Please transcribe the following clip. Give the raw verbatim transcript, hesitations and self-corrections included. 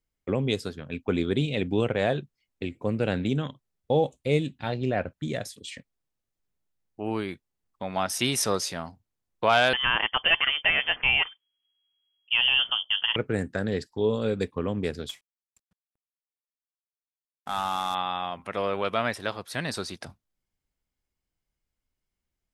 Colombia, socio. ¿El colibrí, el búho real, el cóndor andino o el águila arpía, socio? Uy, ¿cómo así, socio? ¿Cuál? Representan el escudo de, de Colombia, socio. Ah, pero devuélvame las opciones, socito.